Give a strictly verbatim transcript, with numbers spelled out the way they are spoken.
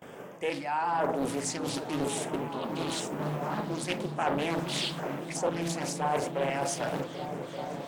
telhados e seus pisos, os equipamentos que são necessários para essa